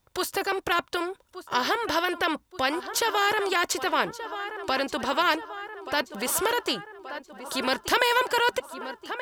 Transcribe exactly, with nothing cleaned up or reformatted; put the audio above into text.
पुस्तकं प्राप्तुम् अहं भवन्तं पञ्चवारं याचितवान्, परन्तु भवान् तत् विस्मरति। किमर्थम् एवं करोति?